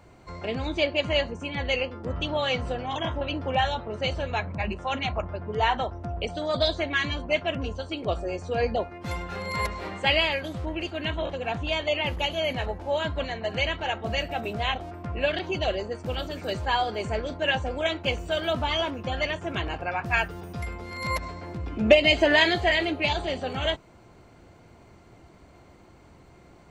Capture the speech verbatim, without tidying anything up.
Renuncia el jefe de oficina del Ejecutivo en Sonora, fue vinculado a proceso en Baja California por peculado. Estuvo dos semanas de permiso sin goce de sueldo. Sale a la luz pública una fotografía del alcalde de Navojoa con andadera para poder caminar. Los regidores desconocen su estado de salud, pero aseguran que solo va a la mitad de la semana a trabajar. Venezolanos serán empleados en Sonora.